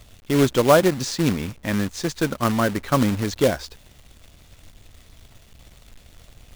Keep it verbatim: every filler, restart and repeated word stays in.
He was delighted to see me and insisted on my becoming his guest.